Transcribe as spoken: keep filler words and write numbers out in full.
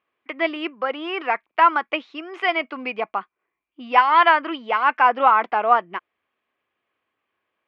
ಆಟದಲ್ಲಿ ಬರೀ ರಕ್ತ ಮತ್ತೆ ಹಿಂಸೆನೆ ತುಂಬಿದ್ಯಪ್ಪ. ಯಾರಾದ್ರೂ ಯಾಕಾದ್ರೂ ಆಡ್ತಾರೋ ಅದ್ನ.